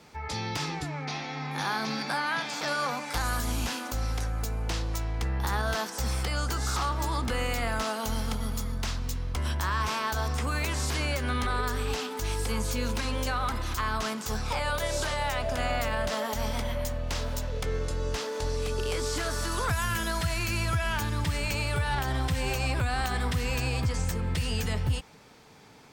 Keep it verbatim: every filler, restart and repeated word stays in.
I'm not your kind. I love to feel the cold bearer. I have a twisted mind. Since you've been gone, I went to hell in black leather. You chose to run away, run away, run away, run away, just to be the hero.